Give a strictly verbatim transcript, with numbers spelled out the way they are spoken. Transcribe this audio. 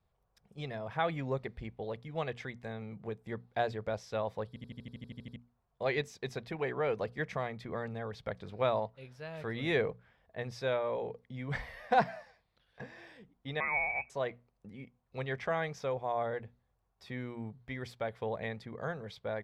you know, how you look at people. Like, you want to treat them with your as your best self. Like, you, like it's it's a two-way road. Like, you're trying to earn their respect as well. Exactly. For you. And so you, you know, it's like you, when you're trying so hard to be respectful and to earn respect,